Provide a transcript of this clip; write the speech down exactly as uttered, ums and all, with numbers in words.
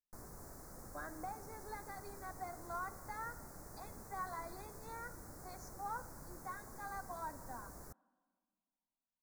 Quan veges la gavina per l'horta, entra la llenya, fes foc i tanca la porta.